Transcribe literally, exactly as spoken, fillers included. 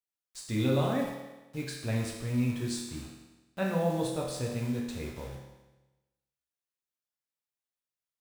"Still alive?" he explained, springing to his feet and almost upsetting the table.